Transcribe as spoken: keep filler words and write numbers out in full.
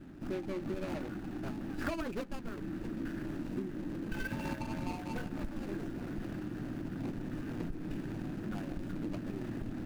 Schowaj się tam!